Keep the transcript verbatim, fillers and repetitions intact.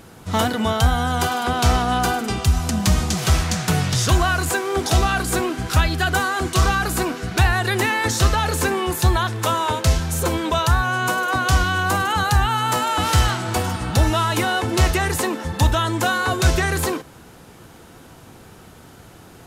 арман. Жыларсың, құларсың, қайтадан тұрарсың, бәріне шыдарсың, сынаққа сынба. Мұңайып нетерсің, бұдан да өтерсің.